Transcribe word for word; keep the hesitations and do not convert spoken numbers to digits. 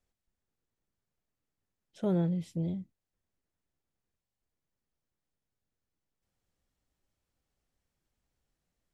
そうなんですね。